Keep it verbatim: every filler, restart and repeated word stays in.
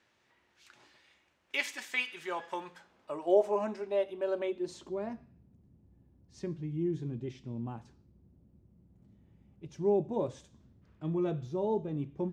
If the feet of your pump are over one hundred eighty millimeters square, simply use an additional mat. It's robust and will absorb any pump